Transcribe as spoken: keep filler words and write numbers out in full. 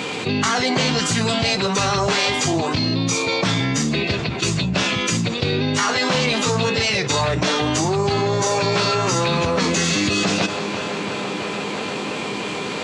I think maybe you and me were my way forward. I've been waiting for my baby boy no more.